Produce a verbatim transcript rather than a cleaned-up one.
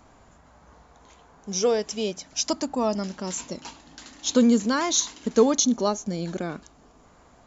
джой ответь что такое ананкасты что не знаешь это очень классная игра